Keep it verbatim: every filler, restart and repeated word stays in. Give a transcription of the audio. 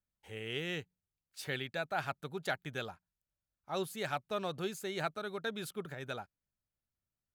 ହେ, ଛେଳିଟା ତା' ହାତକୁ ଚାଟିଦେଲା, ଆଉ ସିଏ ହାତ ନଧୋଇ ସେଇ ହାତରେ ଗୋଟେ ବିସ୍କୁଟ ଖାଇଦେଲା ।